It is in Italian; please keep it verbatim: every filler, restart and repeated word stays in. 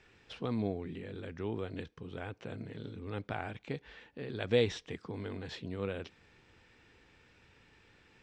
Sua moglie, la giovane sposata nel Luna Park, eh, la veste come una signora